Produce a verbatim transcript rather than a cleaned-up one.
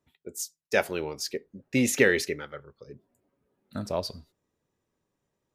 It's definitely one of the, sc- the scariest game I've ever played. That's awesome.